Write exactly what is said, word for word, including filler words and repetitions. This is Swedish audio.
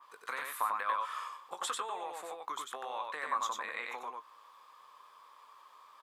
träffande och också då fokus på teman som är ekologi.